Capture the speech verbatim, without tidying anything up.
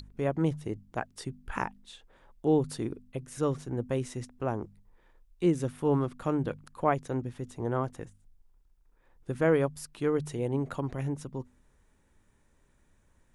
be admitted that to patch, or to exult in the basest blank, is a form of conduct quite unbefitting an artist. The very obscurity and incomprehensible